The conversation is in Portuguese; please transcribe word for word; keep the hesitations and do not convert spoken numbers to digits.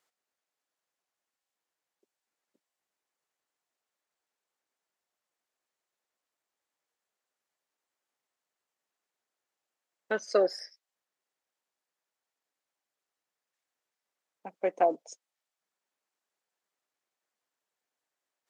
Passou-se. Ah, coitado.